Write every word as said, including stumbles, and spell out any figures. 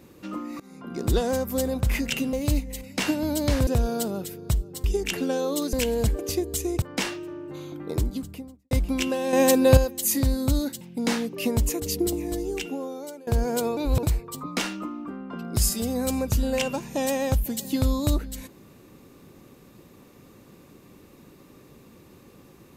You love when I'm cooking it. Hands off, get closer, get your tick. And you can take mine up too. And you can touch me how you wanna. You see how much love I have for you.